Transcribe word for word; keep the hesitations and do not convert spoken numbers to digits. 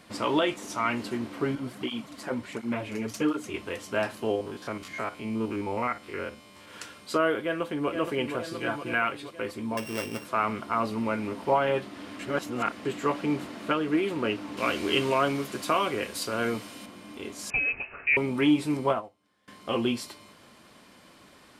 So at a later time, to improve the temperature measuring ability of this, therefore the temperature tracking will be more accurate. So again, nothing yeah, nothing interesting is going to happen now, it's just basically modulating the fan as and when required. The rest of that is dropping fairly reasonably, like in line with the target, so it's going reasoned well, at least